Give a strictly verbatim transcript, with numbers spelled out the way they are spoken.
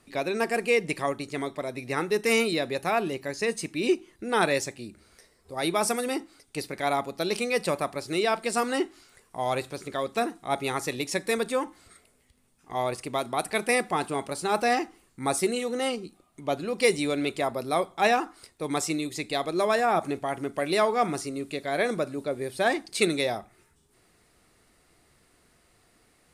कदर न करके दिखावटी चमक पर अधिक ध्यान देते हैं, यह व्यथा लेखक से छिपी ना रह सकी। तो आई बात समझ में, किस प्रकार आप उत्तर लिखेंगे। चौथा प्रश्न ये आपके सामने, और इस प्रश्न का उत्तर आप यहाँ से लिख सकते हैं बच्चों। और इसके बाद बात करते हैं, पाँचवां प्रश्न आता है, मशीनी युग ने बदलू के जीवन में क्या बदलाव आया। तो मशीनी युग से क्या बदलाव आया, आपने पाठ में पढ़ लिया होगा। मशीनी युग के कारण बदलू का व्यवसाय छिन गया।